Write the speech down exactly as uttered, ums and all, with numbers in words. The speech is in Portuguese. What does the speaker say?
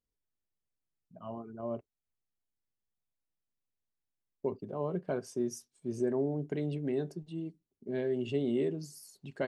Da hora, da hora. Pô, que da hora, cara. Vocês fizeram um empreendimento de é, engenheiros de